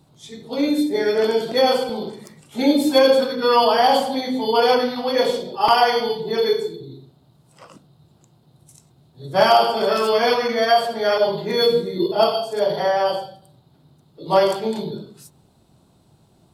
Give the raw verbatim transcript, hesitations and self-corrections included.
She pleased him and his guest. And King said to the girl, ask me for whatever you wish, and I will give it to you. He vowed to her, whatever you ask me, I will give you up to half of my kingdom.